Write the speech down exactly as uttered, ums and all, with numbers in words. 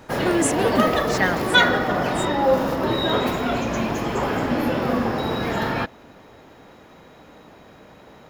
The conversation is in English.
Who's me? Shouts Santa Claus.